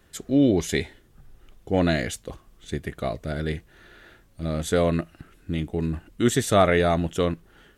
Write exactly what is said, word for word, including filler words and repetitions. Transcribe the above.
uusi koneisto Citikalta, eli se on niin kuin ysisarjaa, mutta se on